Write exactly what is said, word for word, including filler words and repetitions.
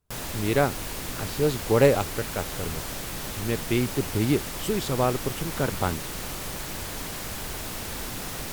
میرا اسہ ٲس گۄڈے اتھ پٮ۪ٹھ کتھ کٔرمٕژ مےٚ بیٚیہِ تہٕ بیٚیہِ سُے سوال پرژھُن کر بنٛد